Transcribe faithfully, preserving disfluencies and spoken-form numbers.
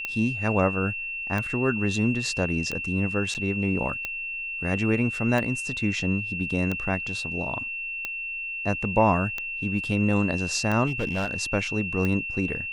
He, however, afterward resumed his studies at the University of New York. Graduating from that institution, he began the practice of law. At the bar, he became known as a sound but not especially brilliant pleader.